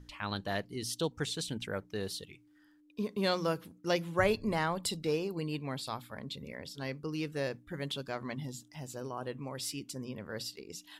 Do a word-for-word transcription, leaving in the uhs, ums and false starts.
talent that is still persistent throughout the city? You know, look, like right now, today, we need more software engineers. And I believe the provincial government has, has allotted more seats in the universities.